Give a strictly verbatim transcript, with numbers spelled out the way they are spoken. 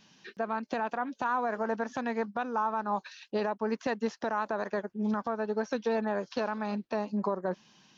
davanti alla Trump Tower con le persone che ballavano e la polizia è disperata perché una cosa di questo genere chiaramente ingorga.